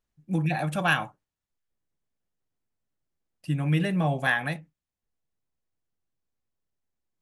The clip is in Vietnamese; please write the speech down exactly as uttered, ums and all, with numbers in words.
Bột nghệ cho vào thì nó mới lên màu vàng đấy.